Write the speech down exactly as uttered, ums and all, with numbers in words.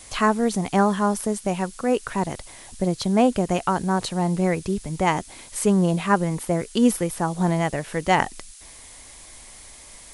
Taverns and alehouses, they have great credit, but in Jamaica they ought not to run very deep in debt, seeing the inhabitants there easily sell one another for debt.